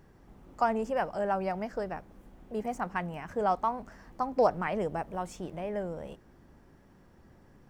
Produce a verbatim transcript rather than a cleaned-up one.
กรณีที่แบบเออเรายังไม่เคยแบบมีเพศสัมพันธ์เนี้ยคือเราต้องต้องตรวจไหมหรือแบบเราฉีดได้เลย